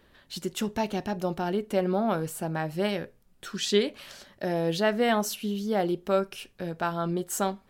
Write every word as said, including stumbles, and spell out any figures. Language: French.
J'étais toujours pas capable d'en parler tellement euh, ça m'avait touchée. Euh, j'avais un suivi à l'époque euh, par un médecin